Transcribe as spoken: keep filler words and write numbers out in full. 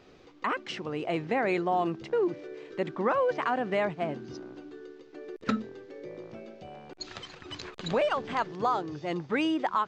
Actually, a very long tooth that grows out of their heads. Whales have lungs and breathe oxygen.